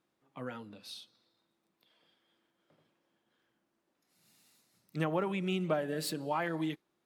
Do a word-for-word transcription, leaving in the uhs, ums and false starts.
around us. Now, what do we mean by this, and why are we